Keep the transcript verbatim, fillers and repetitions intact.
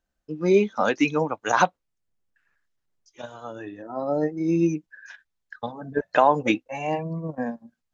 Không biết, hỏi Tuyên ngôn độc lập. Trời ơi, con đứa con Việt Nam mà.